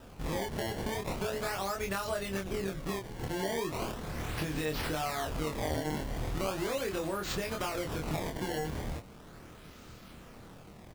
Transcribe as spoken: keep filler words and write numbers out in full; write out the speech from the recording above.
Joining our army, not letting them even get close to this, uh, this, but really the worst thing about it is the